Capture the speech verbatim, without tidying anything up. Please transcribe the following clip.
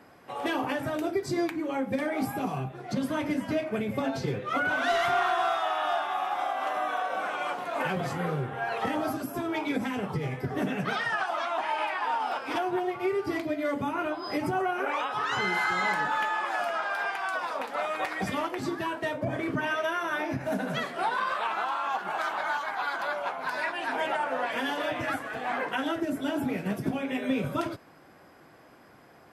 Now, as I look at you, you are very soft, just like his dick when he fucks you. Okay. That was rude. That was assuming you had a dick. You don't really need a dick when you're a bottom. It's alright. As long as you got that pretty brown eye. And I love this, I love this lesbian that's pointing at me. Fuck